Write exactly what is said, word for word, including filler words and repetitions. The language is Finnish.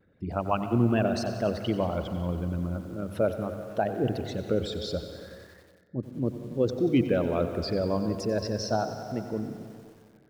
ihan vaan niin numeroissa, että olisi kiva, jos me olisi enemmän First North tai yrityksiä pörssissä. Mutta mut voisi kuvitella, että siellä on itse asiassa niin kun